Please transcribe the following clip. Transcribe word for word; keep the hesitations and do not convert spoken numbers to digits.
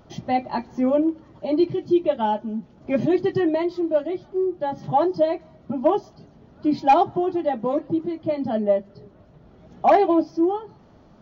Abspeckaktionen in die Kritik geraten. Geflüchtete Menschen berichten, dass Frontex bewusst die Schlauchboote der Boat People kentern lässt. Eurosur